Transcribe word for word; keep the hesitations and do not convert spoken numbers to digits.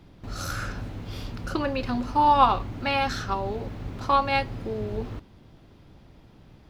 คือมันมีทั้งพ่อแม่เขาพ่อแม่กู